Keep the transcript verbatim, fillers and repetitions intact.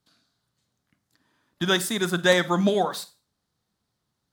Do they see it as a day of remorse?